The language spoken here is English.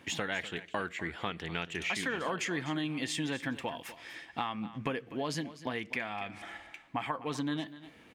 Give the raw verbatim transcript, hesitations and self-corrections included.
You start actually archery hunting, not just shooting. I started archery hunting as soon as I turned twelve, um, but it wasn't like uh, my heart wasn't in it.